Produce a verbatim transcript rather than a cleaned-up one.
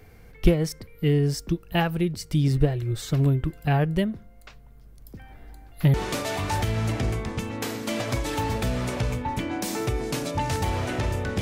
guessed is to average these values. So I'm going to add them, and